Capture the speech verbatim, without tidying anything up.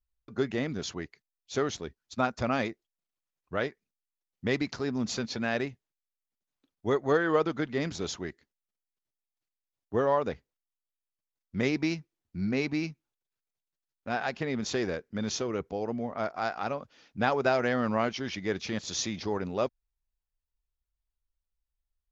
a good game this week. Seriously, it's not tonight, right? Maybe Cleveland, Cincinnati. Where, where are your other good games this week? Where are they? Maybe, maybe. I, I can't even say that. Minnesota at Baltimore. I, I, I don't. Not without Aaron Rodgers, you get a chance to see Jordan Love.